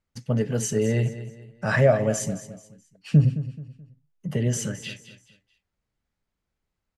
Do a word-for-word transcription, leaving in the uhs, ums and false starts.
responder para ser a real, assim. Interessante.